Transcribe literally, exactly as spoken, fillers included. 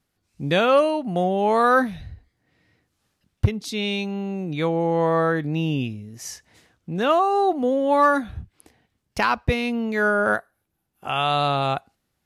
No more pinching your knees. No more tapping your uh,